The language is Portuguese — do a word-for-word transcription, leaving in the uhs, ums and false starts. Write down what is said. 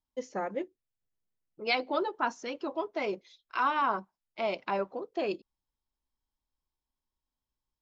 sabe? E aí, quando eu passei, que eu contei. Ah, é, aí eu contei.